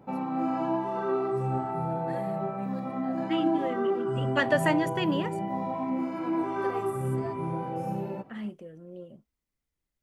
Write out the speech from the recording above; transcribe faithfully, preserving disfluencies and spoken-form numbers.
Ay, no, ¿cuántos años tenías? Ay, Dios mío.